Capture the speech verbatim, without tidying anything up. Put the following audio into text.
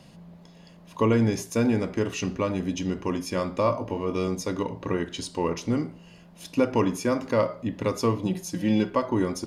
W kolejnej scenie na pierwszym planie widzimy policjanta opowiadającego o projekcie społecznym. W tle policjantka i pracownik cywilny pakujący